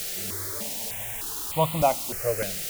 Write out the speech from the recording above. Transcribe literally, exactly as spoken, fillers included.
Welcome back to the program.